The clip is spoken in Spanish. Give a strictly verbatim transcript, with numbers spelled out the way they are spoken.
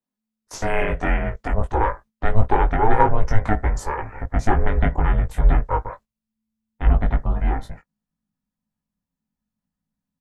Sí, te, te gustará, te gustará, te va a dejar mucho en qué pensar, especialmente con la elección del Papa. Es lo que te podría decir.